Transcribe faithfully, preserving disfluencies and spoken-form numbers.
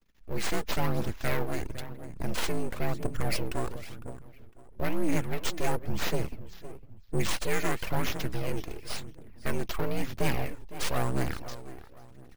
We set forward a fair wind, and soon caught the Persian Gulf. When we had reached the open sea, we steered our course to the Indies, and the twentieth day saw land.